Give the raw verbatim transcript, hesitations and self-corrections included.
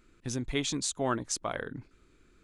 His impatient scorn expired.